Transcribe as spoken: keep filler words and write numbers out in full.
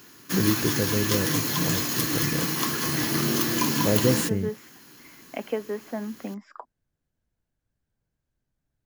Felipe também não. Mas assim. É que às vezes você não tem escolha.